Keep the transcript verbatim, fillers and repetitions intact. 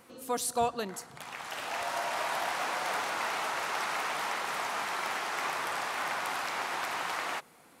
for Scotland.